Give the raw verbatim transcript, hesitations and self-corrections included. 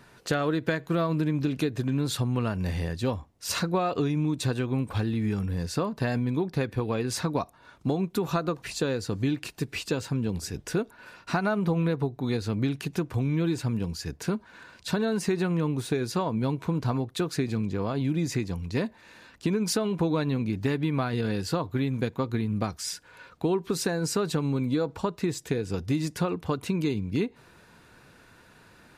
자, 우리 백그라운드님들께 드리는 선물 안내해야죠. 사과 의무자조금관리위원회에서 대한민국 대표과일 사과, 몽뚜 화덕피자에서 밀키트 피자 삼 종 세트, 하남 동네 복국에서 밀키트 복요리 삼 종 세트, 천연세정연구소에서 명품 다목적 세정제와 유리세정제, 기능성 보관용기 데비마이어에서 그린백과 그린박스, 골프 센서 전문기업 퍼티스트에서 디지털 퍼팅 게임기,